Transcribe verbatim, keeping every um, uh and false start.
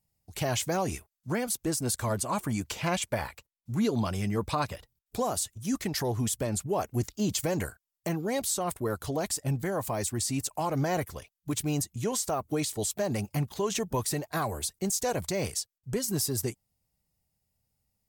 cash value. Ramps Business Cards offer you cash back, real money in your pocket. Plus, you control who spends what with each vendor. And Ramps software collects and verifies receipts automatically, which means you'll stop wasteful spending and close your books in hours instead of days. Businesses that